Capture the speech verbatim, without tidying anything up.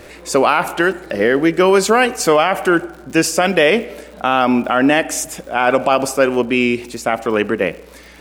So after, here we go is right. So after this Sunday, um, our next adult Bible study will be just after Labor Day.